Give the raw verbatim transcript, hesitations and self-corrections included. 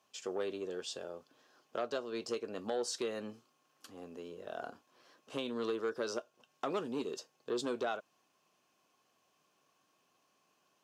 extra weight either. So, but I'll definitely be taking the Moleskin and the uh, pain reliever because I'm going to need it. There's no doubt.